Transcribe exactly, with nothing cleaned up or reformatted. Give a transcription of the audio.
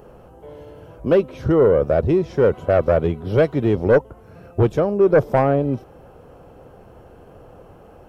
Make sure that his shirts have that executive look which only the fine